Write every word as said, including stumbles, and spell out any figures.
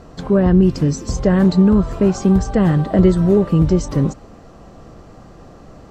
square meters stand north facing stand and is walking distance.